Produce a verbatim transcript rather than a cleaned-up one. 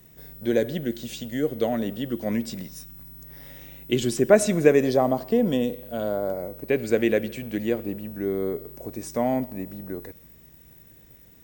de la Bible qui figurent dans les Bibles qu'on utilise. Et je ne sais pas si vous avez déjà remarqué, mais euh, peut-être vous avez l'habitude de lire des Bibles protestantes, des Bibles catholiques.